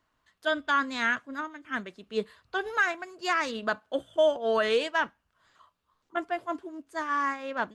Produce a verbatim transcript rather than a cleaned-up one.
จนตอนเนี้ยคุณอ้อมมันผ่านไปกี่ปีต้นไม้มันใหญ่แบบโอ้โหยแบบมันเป็นความภูมิใจแบบ